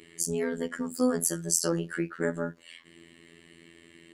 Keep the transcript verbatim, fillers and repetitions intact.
is near the confluence of the Stony Creek River.